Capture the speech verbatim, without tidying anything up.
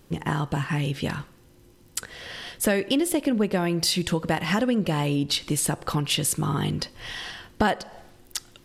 our behaviour. So in a second, we're going to talk about how to engage this subconscious mind. But